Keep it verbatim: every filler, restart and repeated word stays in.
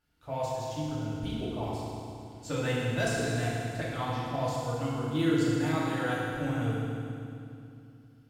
Cost is cheaper than the people cost. So they invested in that technology cost for a number of years, and now they're at the point of